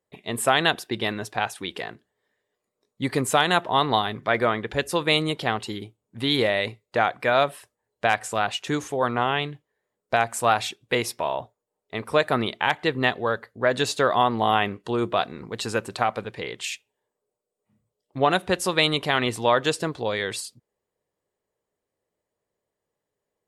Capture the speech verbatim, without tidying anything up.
and sign-ups begin this past weekend. You can sign up online by going to Pittsylvania County va.gov backslash 249 backslash baseball and click on the Active Network Register Online blue button, which is at the top of the page. One of Pittsylvania County's largest employers,